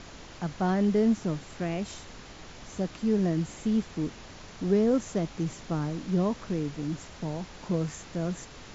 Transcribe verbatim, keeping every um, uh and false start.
Abundance of fresh, succulent seafood will satisfy your cravings for coastal